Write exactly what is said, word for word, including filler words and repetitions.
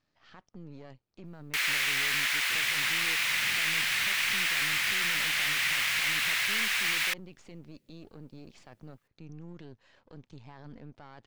hatten wir immer mit Loriot, mit Victor von Bülow, seinen Texten, seinen Themen und seinen Cartoons, die lebendig sind wie eh und je. Ich sag nur die Nudel und die Herren im Bad.